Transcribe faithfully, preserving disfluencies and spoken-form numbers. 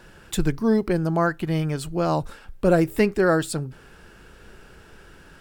to the group and the marketing as well. But I think there are some